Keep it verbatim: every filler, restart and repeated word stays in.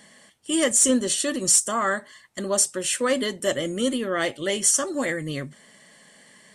He had seen the shooting star and was persuaded that a meteorite lay somewhere near.